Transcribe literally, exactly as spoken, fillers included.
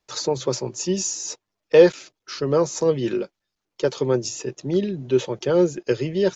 cent soixante-six F chemin Saint-Ville, quatre-vingt-dix-sept mille deux cent quinze Rivière